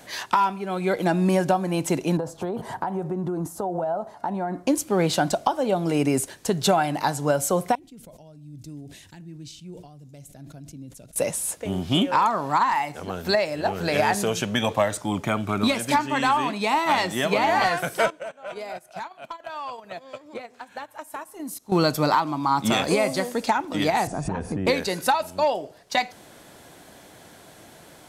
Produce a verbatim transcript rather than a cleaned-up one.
Um, you know, you're in a male-dominated industry and you've been doing so well, and you're an inspiration to other young ladies to join as well. So thank you for all you do, and we wish you all the best and continued success. Thank mm-hmm. you. All right, yeah, lovely, lovely. Yeah, and so should big up our school, Camperdown. Yes, Camperdown, yes, yeah, yes. Yes, Camperdown. Mm-hmm. Yes, that's Assassin School as well, alma mater. Yes. Yeah, Jeffrey Campbell, yes, yes. Assassin. Yes, yes. Agent South School, check.